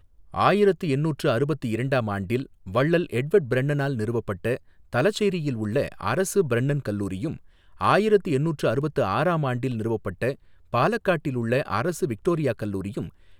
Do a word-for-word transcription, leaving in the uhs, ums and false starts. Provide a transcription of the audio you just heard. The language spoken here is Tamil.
ஆயிரத்து எண்ணூற்று அறுபத்து இரண்டாம் ஆண்டில் வள்ளல் எட்வர்ட் பிரென்னனால் நிறுவப்பட்ட தலசேரியில் உள்ள அரசு பிரென்னன் கல்லூரியும், ஆயிரத்து எண்ணூற்று அறுபத்து ஆறாம் ஆண்டில் நிறுவப்பட்ட பாலக்காட்டில் உள்ள அரசு விக்டோரியா கல்லூரியும்